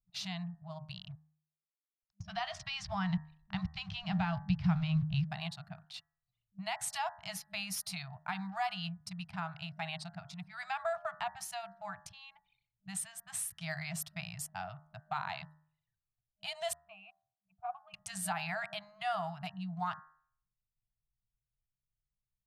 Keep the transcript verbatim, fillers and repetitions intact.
will be. So that is phase one. I'm thinking about becoming a financial coach. Next up is phase two. I'm ready to become a financial coach. And if you remember from episode fourteen, this is the scariest phase of the five. In this stage, you probably desire and know that you want